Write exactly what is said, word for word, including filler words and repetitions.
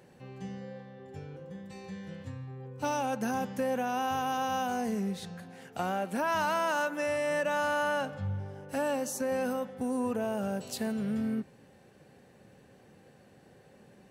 आधा तेरा इश्क आधा मेरा, ऐसे हो पूरा चंद।